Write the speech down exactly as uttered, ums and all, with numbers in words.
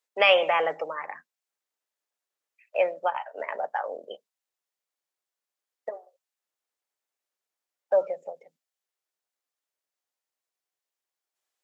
नहीं पहले तुम्हारा, इस बार मैं बताऊंगी। तुम सोचो सोचो।